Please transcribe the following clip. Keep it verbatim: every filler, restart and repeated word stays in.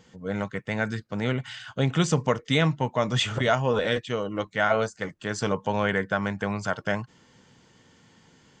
en lo que tengas disponible o incluso por tiempo. Cuando yo viajo, de hecho, lo que hago es que el queso lo pongo directamente en un sartén.